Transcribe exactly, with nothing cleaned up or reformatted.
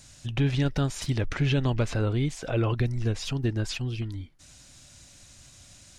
Elle devient ainsi la plus jeune ambassadrice à l'Organisation des Nations unies.